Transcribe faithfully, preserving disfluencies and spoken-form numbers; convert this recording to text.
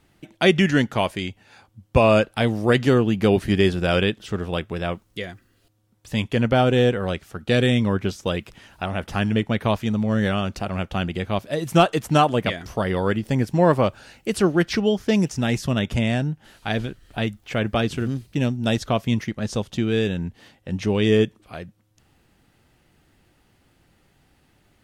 I do drink coffee, but I regularly go a few days without it, sort of like without yeah. thinking about it or like forgetting or just like I don't have time to make my coffee in the morning. I don't, I don't have time to get coffee. It's not it's not like yeah. a priority thing. It's more of a it's a ritual thing. It's nice when I can. I have I try to buy sort of, you know, nice coffee and treat myself to it and enjoy it. I